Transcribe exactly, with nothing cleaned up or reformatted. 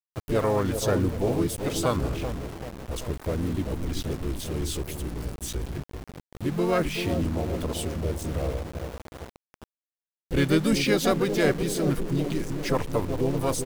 от первого лица любого из персонажей, поскольку они либо преследуют свои собственные цели, либо вообще не могут рассуждать здраво. Предыдущие события описаны в книге «Чертов дом. Восстание».